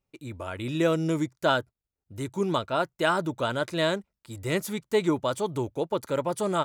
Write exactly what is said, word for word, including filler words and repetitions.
इबाडिल्लें अन्न विकतात देखून म्हाका त्या दुकानांतल्यान कितेंच विकतें घेवपाचो धोको पत्करपाचो ना.